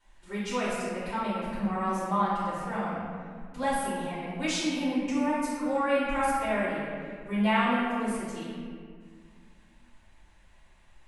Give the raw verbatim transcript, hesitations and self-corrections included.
rejoiced at the coming of Kamar al-Zaman to the throne, blessing him and wishing him endurance, glory, and prosperity, renown, and felicity.